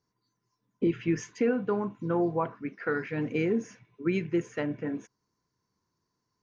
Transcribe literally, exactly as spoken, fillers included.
If you still don't know what recursion is, read this sentence.